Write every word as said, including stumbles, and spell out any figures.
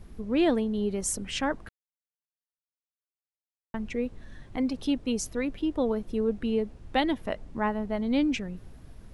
really need is some sharp country, and to keep these three people with you would be a benefit rather than an injury.